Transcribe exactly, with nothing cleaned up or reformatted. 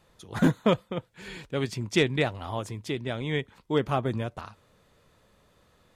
做，要不请见谅，然后请见谅，因为我也怕被人家打。